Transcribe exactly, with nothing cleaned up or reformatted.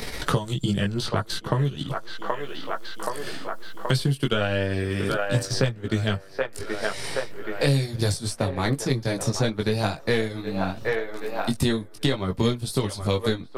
konge i en anden slags kongerige. Hvad synes du, der er interessant ved det her? Øh, jeg synes, der er mange ting, der er interessant ved det her. Øh, det jo, giver mig jo både en forståelse for, hvem